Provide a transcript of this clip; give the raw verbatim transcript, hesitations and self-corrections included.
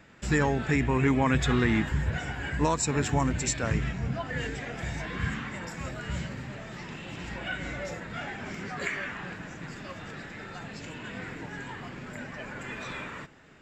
The old people who wanted to leave. Lots of us wanted to stay.